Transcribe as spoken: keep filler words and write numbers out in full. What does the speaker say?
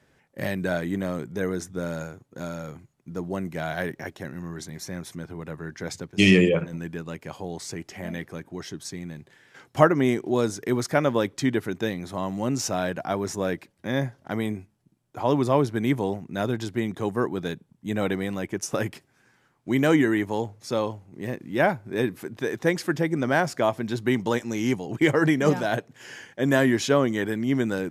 And, uh, you know, there was the uh, the one guy, I, I can't remember his name, Sam Smith or whatever, dressed up as yeah, Satan, yeah, yeah. and they did like a whole satanic like worship scene. And part of me was, it was kind of like two different things. On one side, I was like, eh, I mean, Hollywood's always been evil. Now they're just being covert with it. You know what I mean? Like, it's like, we know you're evil. So, yeah, yeah. It, th- thanks for taking the mask off and just being blatantly evil. We already know yeah. that. And now you're showing it. And even the,